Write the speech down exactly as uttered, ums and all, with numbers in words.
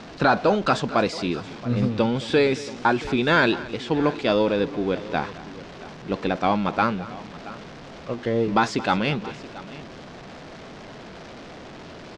trató un caso parecido. Uh-huh. Entonces, al final, esos bloqueadores de pubertad, los que la estaban matando. Ok. Básicamente.